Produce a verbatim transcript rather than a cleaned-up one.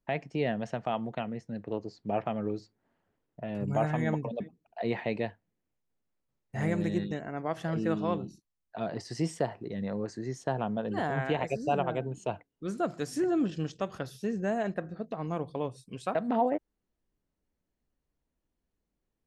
حاجات كتير يعني، مثلا فا- ممكن اعمل صينيه بطاطس، بعرف اعمل رز، أه طب ما ده بعرف حاجه اعمل جامده. مكرونه، اي حاجه. دي حاجه جامده أه جدا، انا ما بعرفش اعمل كده ال... خالص. آه، السوسيس سهل يعني، هو السوسيس سهل عمال، اللحوم فيها لا حاجات السوسيس سهله وحاجات ده، مش سهله. بالظبط السوسيس ده مش مش طبخه، السوسيس ده انت بتحطه على النار وخلاص، مش طب صح؟ ما هو